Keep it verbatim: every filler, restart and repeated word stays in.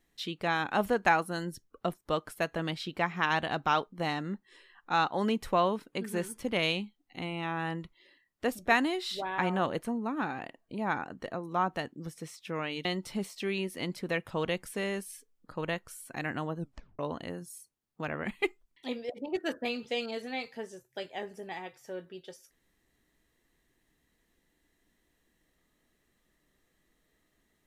Mexica, of the thousands of books that the Mexica had about them, uh, only twelve exist mm-hmm. today. And the Spanish, wow. I know, it's a lot. Yeah, a lot that was destroyed. And histories into their codexes. Codex, I don't know what the plural is. Whatever. I think it's the same thing, isn't it? Because it's like ends in an X, so it'd be just...